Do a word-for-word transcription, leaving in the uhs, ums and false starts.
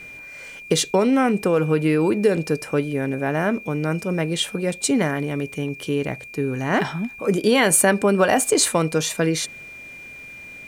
És onnantól, hogy ő úgy döntött, hogy jön velem, onnantól meg is fogja csinálni, amit én kérek tőle. Aha. Hogy ilyen szempontból ezt is fontos fel is.